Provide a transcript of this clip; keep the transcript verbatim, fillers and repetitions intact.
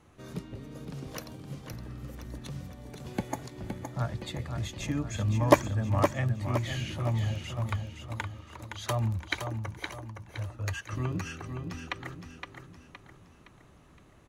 I check these tubes, and most of them are empty. Some have some, some, some have uh, screws.